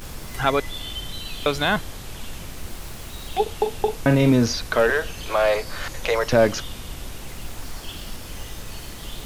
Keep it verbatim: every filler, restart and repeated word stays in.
How about those now? My name is Carter. My gamer tag's